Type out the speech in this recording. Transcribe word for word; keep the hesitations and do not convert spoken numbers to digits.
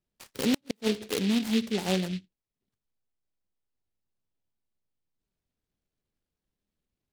كأنك قتلته، كأنها نهاية العالم.